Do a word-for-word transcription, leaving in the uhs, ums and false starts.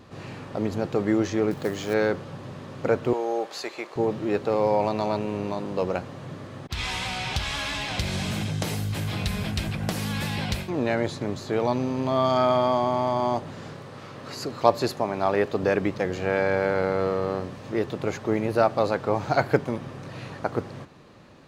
A my sme to využili, takže pre tú psychiku je to len a len dobré. Nemyslím si, len uh, chlapci spomínali, je to derby, takže je to trošku iný zápas ako, ako, ten, ako